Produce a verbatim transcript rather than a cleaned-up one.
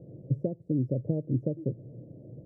sections of health and sexual